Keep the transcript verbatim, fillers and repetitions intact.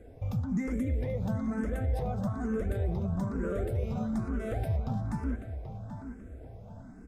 देही पे हमारा चढ़ल नहीं हरदी।